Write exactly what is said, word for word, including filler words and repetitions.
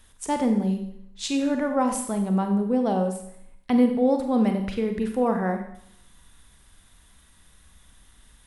Suddenly, she heard a rustling among the willows, and an old woman appeared before her.